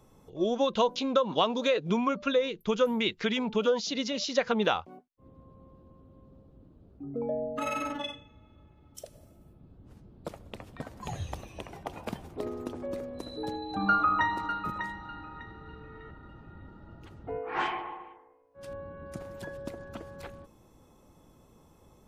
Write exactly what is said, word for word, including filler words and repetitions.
오버 더 킹덤 왕국의 눈물 플레이 도전 및 그림 도전 시리즈 시작합니다.